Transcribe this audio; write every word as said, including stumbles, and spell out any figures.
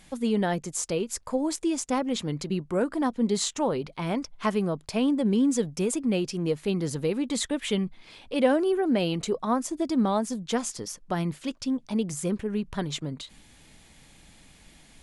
of the United States caused the establishment to be broken up and destroyed, and, having obtained the means of designating the offenders of every description, it only remained to answer the demands of justice by inflicting an exemplary punishment.